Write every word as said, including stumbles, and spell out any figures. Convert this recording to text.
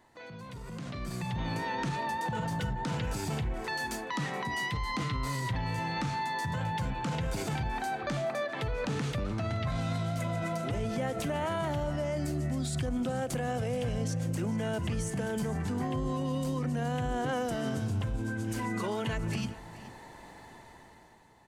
Huella clavel buscando a través de una pista nocturna con actitud.